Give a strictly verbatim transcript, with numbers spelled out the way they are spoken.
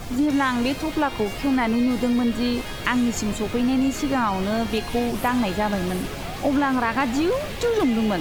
जेब्ला आं बे थफ्लाखौ खेवनानै नुदोंमोन दि आंनिसिम सफैनायनि सिगाङावनो बेखौ दांनाय जाबायमोन अब्ला आं रागा दिउ दिउ जोंदोंमोन।